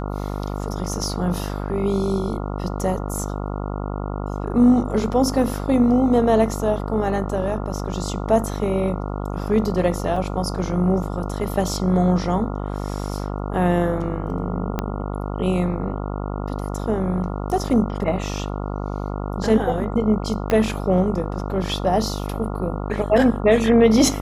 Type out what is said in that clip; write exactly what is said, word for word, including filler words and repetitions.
Il faudrait que ce soit un fruit, peut-être. Je pense qu'un fruit mou, même à l'extérieur comme à l'intérieur, parce que je suis pas très rude de l'extérieur. Je pense que je m'ouvre très facilement aux gens. Euh, et peut-être euh, peut-être une pêche. J'aime ah, bien oui. Une petite pêche ronde, parce que je sais pas, je trouve que quand une pêche, je me dis